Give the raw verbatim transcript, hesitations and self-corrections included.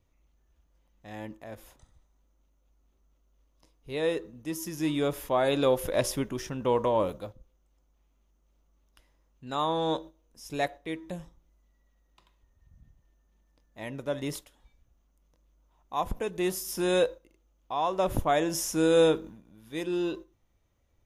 and F. Here this is a, your file of s v tuition dot org. Now select it and the list. After this uh, all the files uh, will